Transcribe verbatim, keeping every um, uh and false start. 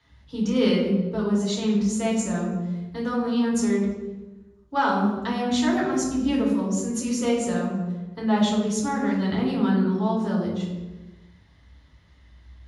He did, but was ashamed to say so, and only answered, "Well, I am sure it must be beautiful, since you say so, and I shall be smarter than any one in the whole village."